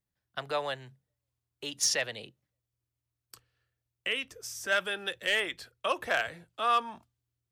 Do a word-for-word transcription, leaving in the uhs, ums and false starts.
I'm going eight seven eight. eight seven eight. Okay. Um,